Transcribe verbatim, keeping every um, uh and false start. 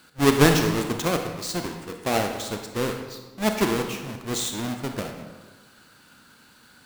The adventure was the talk of the city for five or six days, after which it was soon forgotten.